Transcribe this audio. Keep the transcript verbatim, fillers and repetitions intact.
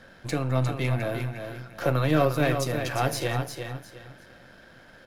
症状的病人可能要在检查前